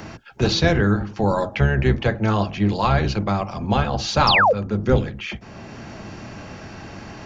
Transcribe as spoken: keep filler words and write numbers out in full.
The Center for Alternative Technology lies about a mile south of the village.